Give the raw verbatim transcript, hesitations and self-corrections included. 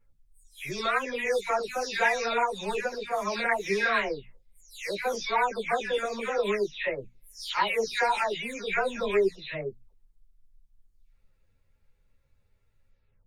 विमान में परसल जाय वाला भोजन का हमरा घृणा है। एकर स्वाद बड्ड नमगर होइत छै आ एकटा अजीब गंध होइत छै।